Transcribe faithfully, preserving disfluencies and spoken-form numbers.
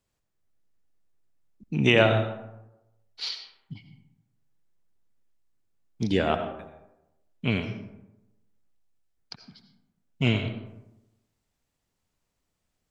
Yeah. Yeah. Mm. Mm.